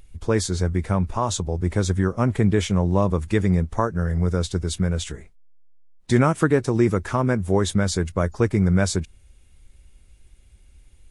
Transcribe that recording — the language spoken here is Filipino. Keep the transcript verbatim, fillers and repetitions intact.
places have become possible because of your unconditional love of giving and partnering with us to this ministry. Do not forget to leave a comment voice message by clicking the message